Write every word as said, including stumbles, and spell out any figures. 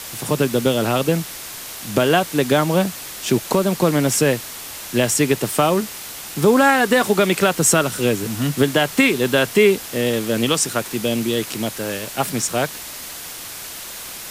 לפחות אני מדבר על הרדן, בלט לגמרי, שהוא קודם כל מנסה להשיג את הפאול, ואולי על הדרך הוא גם יקלט הסל אחרי זה. Mm-hmm. ולדעתי, לדעתי, ואני לא שיחקתי ב-אן בי איי כמעט אף משחק,